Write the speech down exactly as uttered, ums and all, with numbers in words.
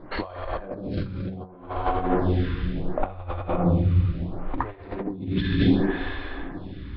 like uh,